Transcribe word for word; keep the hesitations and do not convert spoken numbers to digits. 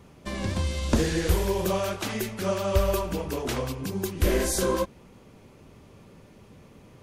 Leo hakika mwamba wangu Yesu.